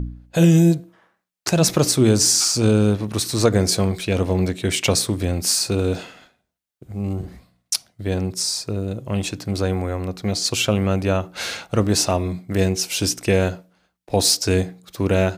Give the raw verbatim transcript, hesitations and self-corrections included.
Teraz pracuję z, po prostu z agencją P R-ową od jakiegoś czasu, więc, więc oni się tym zajmują. Natomiast social media robię sam, więc wszystkie posty, które